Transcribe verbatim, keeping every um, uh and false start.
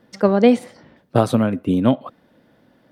ちこぼです。パーソナリティの